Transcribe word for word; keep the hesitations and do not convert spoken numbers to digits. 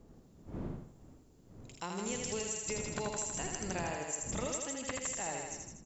А мне твой Sberbox так нравится, просто не представить.